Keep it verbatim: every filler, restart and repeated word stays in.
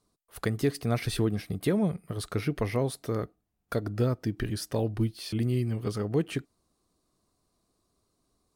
В контексте нашей сегодняшней темы расскажи, пожалуйста, когда ты перестал быть линейным разработчиком?